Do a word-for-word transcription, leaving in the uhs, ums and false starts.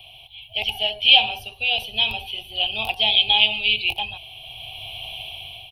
Yagize ati “Amasoko yose ni amasezerano ajyanye n'ayo muri leta nta